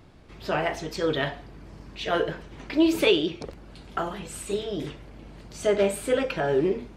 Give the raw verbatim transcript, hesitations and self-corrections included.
Sorry, that's Matilda. Can you see? Oh, I see. So they're silicone